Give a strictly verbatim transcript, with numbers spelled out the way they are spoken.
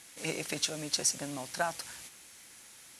efetivamente recebendo maltrato.